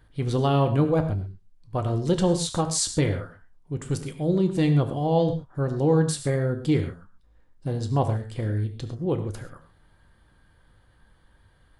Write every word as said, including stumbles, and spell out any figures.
He was allowed no weapon but a little Scots spear, which was the only thing of all her lord's fair gear that his mother carried to the wood with her.